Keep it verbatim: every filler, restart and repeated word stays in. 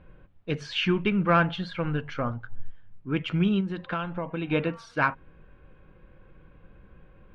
It's shooting branches from the trunk, which means it can't properly get its sap.